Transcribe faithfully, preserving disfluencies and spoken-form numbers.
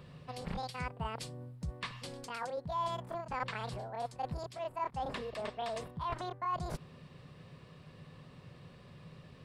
anything on them. Now we get into the microwave, the keepers of the heater rays. Everybody